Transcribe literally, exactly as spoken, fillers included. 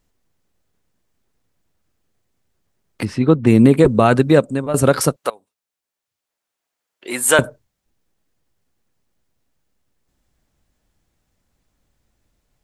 किसी को देने के बाद भी अपने पास रख सकता हूँ? इज्जत।